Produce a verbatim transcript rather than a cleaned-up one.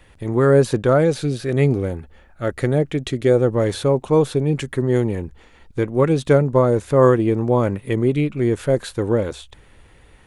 And whereas the dioceses in England are connected together by so close an intercommunion that what is done by authority in one immediately affects the rest,